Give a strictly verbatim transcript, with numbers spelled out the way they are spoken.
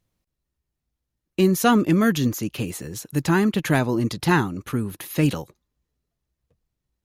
In some emergency cases, the time to travel into town proved fatal.